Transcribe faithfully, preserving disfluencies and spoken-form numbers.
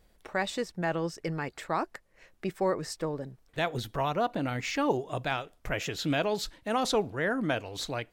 precious metals in my truck before it was stolen. That was brought up in our show about precious metals and also rare metals like